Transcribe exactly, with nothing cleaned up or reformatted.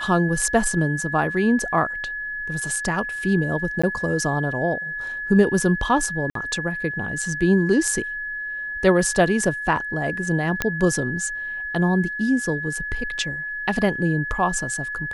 hung with specimens of Irene's art, there was a stout female with no clothes on at all, whom it was impossible not to recognize as being Lucy. There were studies of fat legs and ample bosoms, and on the easel was a picture, evidently in process of completion.